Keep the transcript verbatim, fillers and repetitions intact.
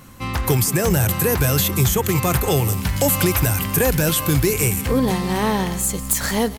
Kom snel naar Très Belge in Shoppingpark Olen of klik naar très belge punt be. Oeh la la, c'est très